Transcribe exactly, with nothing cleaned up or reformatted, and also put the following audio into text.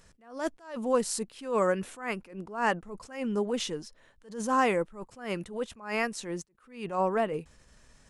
Now let thy voice secure and frank and glad proclaim the wishes, the desire proclaim, to which my answer is decreed already.